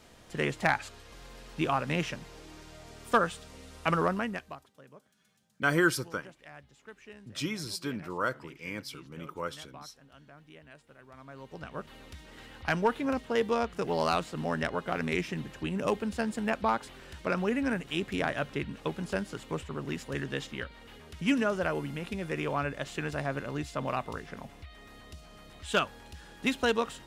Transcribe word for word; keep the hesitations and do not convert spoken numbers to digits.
today's task, the automation. First, I'm going to run my Netbox playbook. Now here's the thing, Jesus didn't directly answer many questions. And unbound D N S that I run on my local network. I'm working on a playbook that will allow some more network automation between OPNsense and Netbox, but I'm waiting on an A P I update in OPNsense that's supposed to release later this year. You know that I will be making a video on it as soon as I have it at least somewhat operational. So, these playbooks